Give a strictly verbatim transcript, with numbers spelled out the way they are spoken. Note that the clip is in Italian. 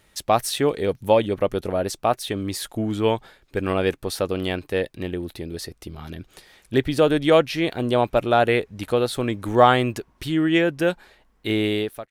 spazio e voglio proprio trovare spazio e mi scuso per non aver postato niente nelle ultime due settimane. L'episodio di oggi andiamo a parlare di cosa sono i grind period e faccio